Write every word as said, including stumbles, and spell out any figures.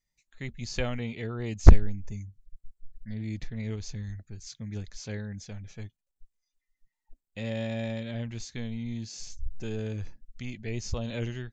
creepy sounding air raid siren theme. Maybe a tornado siren, but it's gonna be like a siren sound effect. And I'm just gonna use the beat baseline editor